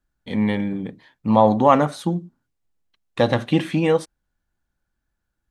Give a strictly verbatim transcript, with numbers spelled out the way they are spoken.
ان الموضوع نفسه كتفكير فيه